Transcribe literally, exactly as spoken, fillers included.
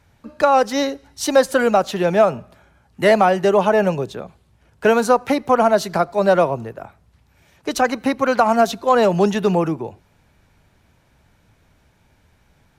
끝까지 시메스터를 마치려면 내 말대로 하려는 거죠. 그러면서 페이퍼를 하나씩 다 꺼내라고 합니다. 자기 페이퍼를 다 하나씩 꺼내요. 뭔지도 모르고.